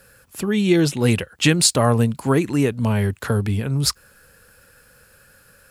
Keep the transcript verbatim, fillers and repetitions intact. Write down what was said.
Three years later, Jim Starlin greatly admired Kirby and was